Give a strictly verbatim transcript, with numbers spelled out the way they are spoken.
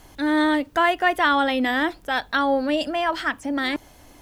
อ่าก้อยก้อยจะเอาอะไรนะจะเอาไม่ไม่เอาผักใช่ไหม